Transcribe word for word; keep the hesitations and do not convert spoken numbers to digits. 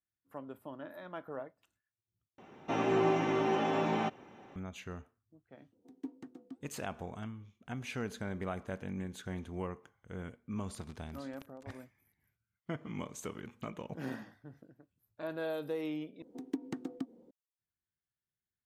from the phone. Am I correct? I'm not sure. Okay. It's Apple. I'm I'm sure it's going to be like that, and it's going to work uh, most of the times. Oh yeah, probably. Most of it, not all. And uh, they